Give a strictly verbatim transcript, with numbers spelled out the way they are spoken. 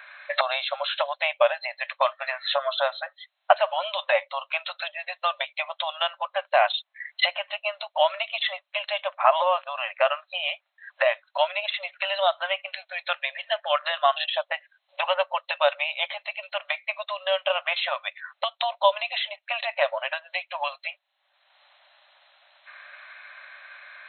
তোর এই সমস্যাটা হতেই পারে, যেহেতু একটু কনফিডেন্স সমস্যা আছে। আচ্ছা বন্ধু দেখ, তোর কিন্তু তুই যদি তোর ব্যক্তিগত উন্নয়ন করতে চাস, সেক্ষেত্রে কিন্তু কমিউনিকেশন স্কিলটা একটু ভালো হওয়া জরুরি। কারণ কি দেখ, কমিউনিকেশন স্কিলের মাধ্যমে কিন্তু তুই তোর বিভিন্ন পর্যায়ের মানুষের সাথে যোগাযোগ করতে পারবি, এক্ষেত্রে কিন্তু তোর ব্যক্তিগত উন্নয়নটা বেশি হবে। তো তোর কমিউনিকেশন স্কিলটা কেমন, এটা যদি একটু বলতি।